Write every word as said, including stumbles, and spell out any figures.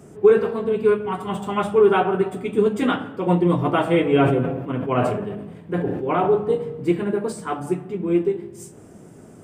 করে তখন তুমি কি হবে পাঁচ মাস ছ মাস পড়বে, তারপরে দেখছো কিছু হচ্ছে না, তখন তুমি হতাশ হয়ে নিরাশ হয়ে মানে পড়া ছেড়ে দেবে। দেখো পড়া বলতে যেখানে দেখো সাবজেক্টিভ ওয়েতে